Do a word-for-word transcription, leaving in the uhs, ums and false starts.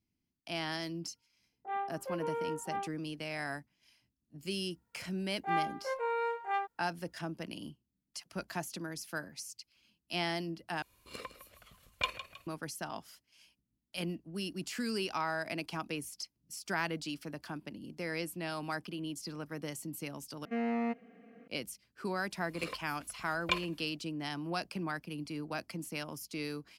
And that's one of the things that drew me there. The commitment of the company to put customers first and uh, over self. And we we truly are an account-based strategy for the company. There is no marketing needs to deliver this and sales deliver. It's who are our target accounts? How are we engaging them? What can marketing do? What can sales do?